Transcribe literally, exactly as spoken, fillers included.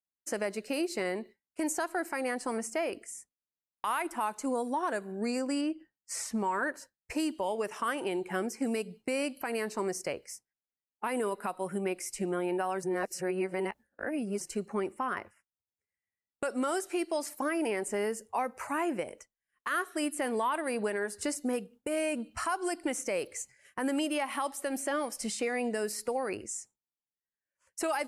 of education can suffer financial mistakes. I talk to a lot of really smart people with high incomes who make big financial mistakes. I know a couple who makes two million dollars net for a year and he used two point five. But most people's finances are private. Athletes and lottery winners just make big public mistakes, and the media helps themselves to sharing those stories. So I've